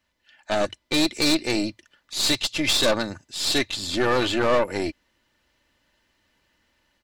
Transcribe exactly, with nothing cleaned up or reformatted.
at eight eight eight, six two seven, six zero zero eight.